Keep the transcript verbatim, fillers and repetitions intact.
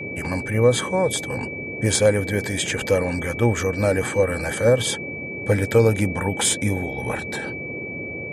неоспоримым превосходством, писали в две тысячи втором году в журнале Foreign Affairs политологи Брукс и Вулвард.